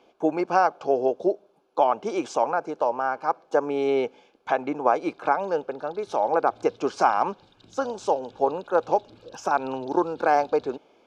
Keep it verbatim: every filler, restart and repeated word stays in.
ภูมิภาคโทโฮคุก่อนที่อีกสองนาทีต่อมาครับจะมีแผ่นดินไหวอีกครั้งหนึ่งเป็นครั้งที่สองระดับ เจ็ดจุดสาม ซึ่งส่งผลกระทบสั่นรุนแรงไปถึง